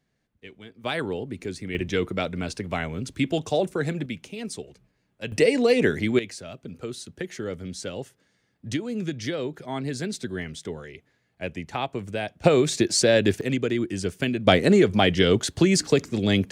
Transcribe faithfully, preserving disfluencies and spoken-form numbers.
It went viral because he made a joke about domestic violence. People called for him to be canceled. A day later, he wakes up and posts a picture of himself doing the joke on his Instagram story. At the top of that post, it said, "If anybody is offended by any of my jokes, please click the link